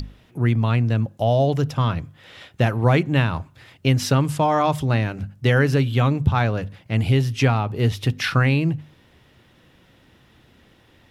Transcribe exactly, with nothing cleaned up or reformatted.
Remind them all the time that right now, in some far-off land, there is a young pilot, and his job is to train